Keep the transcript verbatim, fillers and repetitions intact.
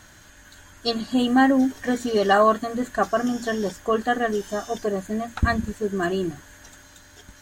En Heimaru recibió la orden de escapar mientras la escolta realiza operaciones antisubmarinas.